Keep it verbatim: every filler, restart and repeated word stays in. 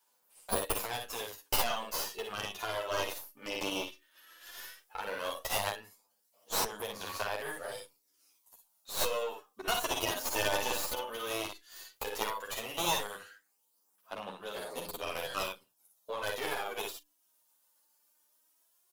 I had to count in my entire life maybe, I don't know, ten servings of cider. Right. So, nothing against it. I just don't really get the opportunity, or I don't really think about it. But when I do have it, it's